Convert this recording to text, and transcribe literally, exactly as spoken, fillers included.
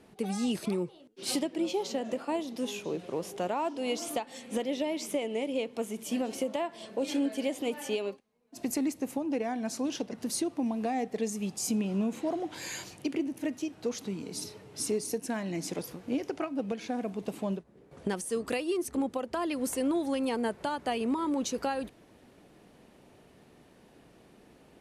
Ти в їхню. Сюда приезжаешь и отдыхаешь душой просто, радуешься, заряжаешься энергией, позитивом. Всегда очень интересные темы. Специалисты фонда реально слышат, это все помогает развить семейную форму и предотвратить то, что есть, социальное сиротство. И это, правда, большая работа фонда. На всеукраїнському порталі усиновлення на тата і маму чекають